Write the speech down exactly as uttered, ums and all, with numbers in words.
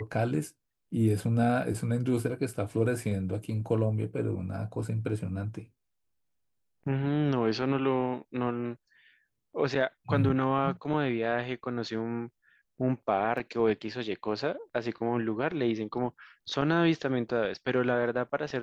locales y es una, es una industria que está floreciendo aquí en Colombia, pero una cosa impresionante. Mm, no, eso no lo, no, o sea, cuando uno va como de viaje, conoce un, un parque o X o Y cosa, así como un lugar, le dicen como zona de avistamiento de aves, pero la verdad, para ser